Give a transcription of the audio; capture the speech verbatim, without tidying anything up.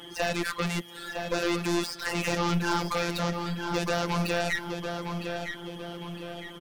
تعریف کنید برای دوست نگران همکارتان یا درمانگر